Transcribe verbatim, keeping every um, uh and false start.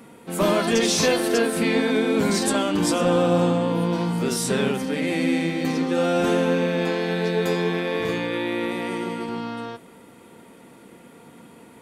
for to shift a few tons of this earthly doubt.